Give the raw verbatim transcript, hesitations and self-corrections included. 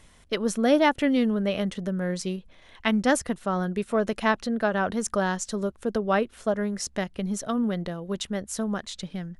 It was late afternoon when they entered the Mersey, and dusk had fallen before the captain got out his glass to look for the white fluttering speck in his own window which meant so much to him.